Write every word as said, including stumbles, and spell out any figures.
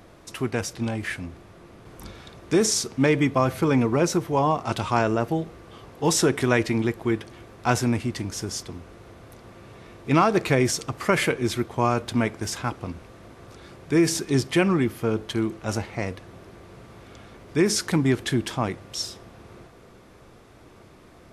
to a destination. This may be by filling a reservoir at a higher level or circulating liquid as in a heating system. In either case, a pressure is required to make this happen. This is generally referred to as a head. This can be of two types.